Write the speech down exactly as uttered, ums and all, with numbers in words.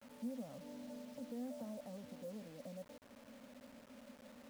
Zero. Verify eligibility and